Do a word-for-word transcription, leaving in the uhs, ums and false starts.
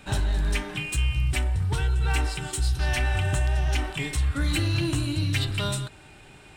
When blossoms fail, it reach